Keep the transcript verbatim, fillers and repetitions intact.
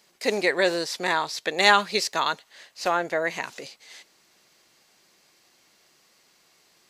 couldn't get rid of this mouse, but now he's gone, so I'm very happy.